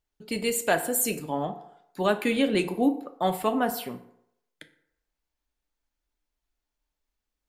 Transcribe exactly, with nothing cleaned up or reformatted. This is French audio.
doter d'espaces assez grands pour accueillir les groupes en formation.